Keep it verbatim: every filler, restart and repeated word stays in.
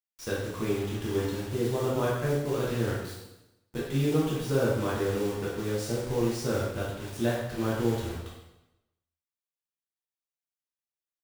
said the Queen to De Winter. He is one of my faithful adherents. But do you not observe, my dear lord, that we are so poorly served that it is left to my daughter